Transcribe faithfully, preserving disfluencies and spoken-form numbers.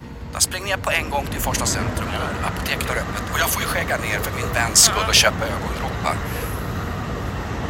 Jag springer ner på en gång till Farsta centrum och apoteket är öppet. Och jag får ju skägga ner för min väns skull och köpa ögondroppar.